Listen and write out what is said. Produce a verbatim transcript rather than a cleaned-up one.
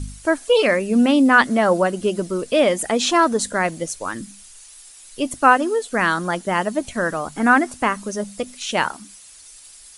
For fear you may not know what a gigaboo is, I shall describe this one. Its body was round like that of a turtle, and on its back was a thick shell.